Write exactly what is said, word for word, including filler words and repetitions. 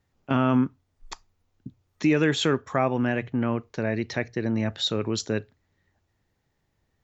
Um, the other sort of problematic note that I detected in the episode was that